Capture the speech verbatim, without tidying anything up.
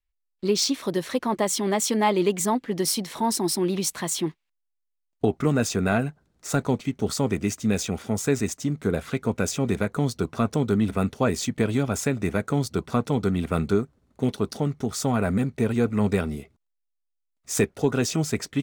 Les chiffres de fréquentation nationale et l'exemple de Sud France en sont l'illustration. Au plan national, cinquante-huit pour cent des destinations françaises estiment que la fréquentation des vacances de printemps deux mille vingt-trois est supérieure à celle des vacances de printemps deux mille vingt-deux, contre trente pour cent à la même période l'an dernier. Cette progression s'explique